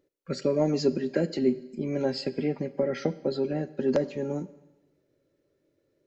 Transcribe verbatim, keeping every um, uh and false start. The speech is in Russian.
По словам изобретателей, именно секретный порошок позволяет придать вину